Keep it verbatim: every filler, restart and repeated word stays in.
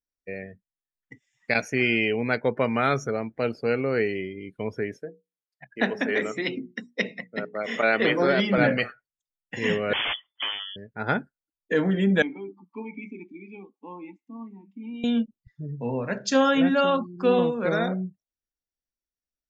Eh, casi una copa más, se van para el suelo y, ¿cómo se dice? Y pues sí, ¿no? Sí. Para para para mí Es eso muy para linda. mí igual. Eh, ajá. Es muy linda. ¿Cómo cómo es que dice el estribillo? Hoy estoy aquí, borracho y loco, ¿verdad?